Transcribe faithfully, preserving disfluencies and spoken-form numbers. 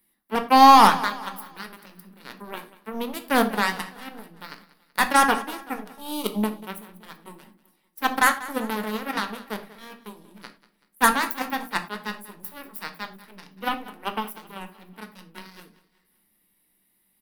แล้วก็ตามความสามารถในการชำระด้วยตรงนี้ไม่เกินรายละ ห้าหมื่น บาทอัตราดอกเบี้ยคงที่ หนึ่งเปอร์เซ็นต์ ต่อเดือนชำระคืนในระยะเวลาไม่เกินห้าปีค่ะสามารถใช้บริษัทประกันสินเชื่ออุตสาหกรรมขนาดย่อมหรือว่าบสย.ค้ำประกันได้